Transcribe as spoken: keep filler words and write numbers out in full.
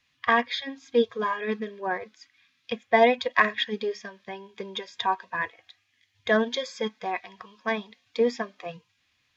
Actions speak louder than words. It's better to actually do something than just talk about it. Don't just sit there and complain. Do something.